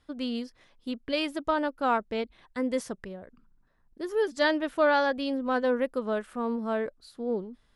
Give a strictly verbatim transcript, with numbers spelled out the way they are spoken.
these, he placed upon a carpet and disappeared. This was done before Aladdin's mother recovered from her swoon.